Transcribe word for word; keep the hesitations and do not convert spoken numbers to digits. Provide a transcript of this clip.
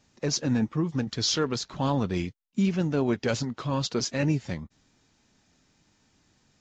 as an improvement to service quality, even though it doesn't cost us anything.